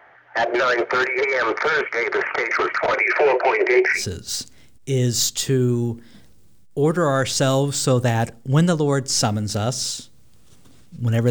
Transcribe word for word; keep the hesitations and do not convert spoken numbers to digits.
At nine thirty a.m. Thursday, the stage was twenty-four point eight feet. Is to order ourselves so that when the Lord summons us, whenever